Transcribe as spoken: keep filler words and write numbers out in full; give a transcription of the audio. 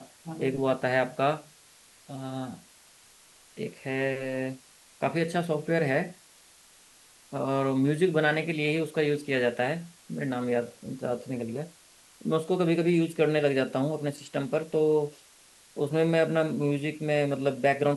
एक वो आता है आपका, अ, एक है, काफ़ी अच्छा सॉफ्टवेयर है, और म्यूजिक बनाने के लिए ही उसका यूज़ किया जाता है। मेरे नाम याद याद से निकल गया। मैं उसको कभी कभी यूज़ करने लग जाता हूँ अपने सिस्टम पर, तो उसमें मैं अपना म्यूजिक में मतलब बैकग्राउंड